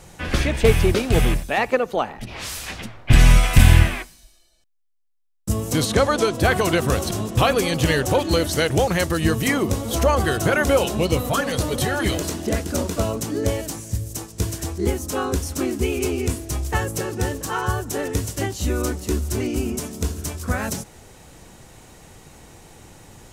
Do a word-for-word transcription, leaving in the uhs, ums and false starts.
ShipShape T V will be back in a flash. Discover the Deco difference. Highly engineered boat lifts that won't hamper your view. Stronger, better built with the finest materials. Deco boat lifts. Lifts boats with ease. Faster than others. That's sure to please. Crafts.